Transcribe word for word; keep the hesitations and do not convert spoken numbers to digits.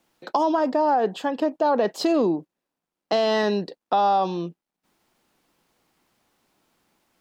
oh my God, Trent kicked out at two. And um,